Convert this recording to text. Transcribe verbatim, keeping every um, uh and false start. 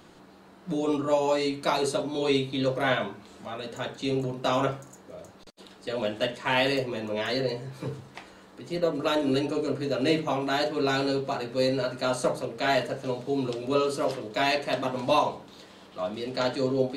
buôn rồi cao sập mùi kg mà lại thà chiên buôn tàu nè chẳng mình tách khai đi mình mà ngái này bị chết đông lạnh mình có cần phải tận đây phong đáy thôi lao nơi bạn về là cao sọc sòng cay thật lòng phun lùng vơ sọc sòng cay khai bát bong rồi miếng cá chua luôn